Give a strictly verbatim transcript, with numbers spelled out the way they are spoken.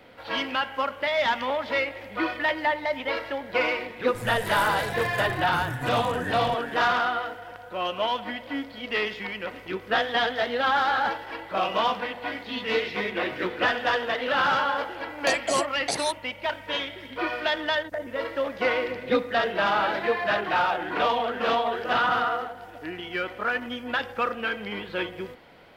Il m'apportait à manger, youflala, la direction gay, youflala, youflala, non, non, la. Comment veux-tu qui déjeune, youflala, la, la. Comment veux-tu qui déjeune, youflala, la, la. Mes corées sont écartées, youflala, la direction gay, youflala, youflala, non, non, la. Lieu prenez ma cornemuse, youflala.